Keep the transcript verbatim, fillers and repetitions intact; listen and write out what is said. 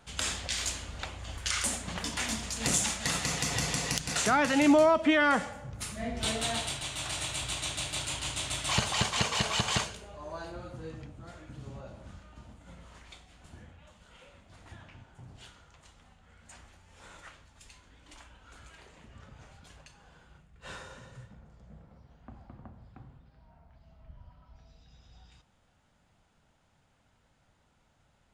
Guys, I need more up here. All I know is they in front and to the left.